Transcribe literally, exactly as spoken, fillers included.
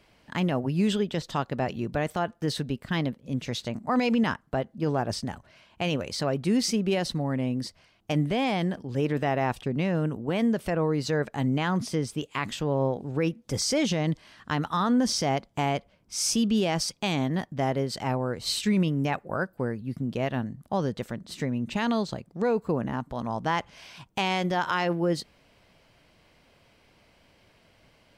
I know we usually just talk about you, but I thought this would be kind of interesting, or maybe not, but you'll let us know. Anyway, so I do C B S Mornings, and then later that afternoon, when the Federal Reserve announces the actual rate decision, I'm on the set at C B S N, that is our streaming network where you can get on all the different streaming channels like Roku and Apple and all that. And uh, I was